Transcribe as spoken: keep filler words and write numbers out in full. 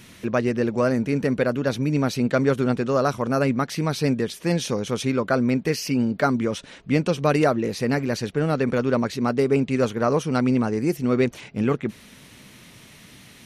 El Valle del Guadalentín, temperaturas mínimas sin cambios durante toda la jornada y máximas en descenso, eso sí, localmente sin cambios. Vientos variables. En Águila se espera una temperatura máxima de veintidós grados, una mínima de diecinueve. En Lorca